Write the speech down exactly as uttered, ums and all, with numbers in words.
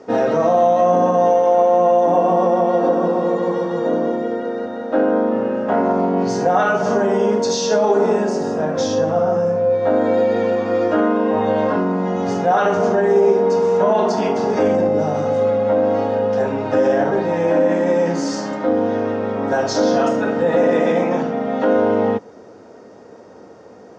at all. He's not afraid to show his affection. He's not afraid to fall deeply in love. And there it is, that's just the thing.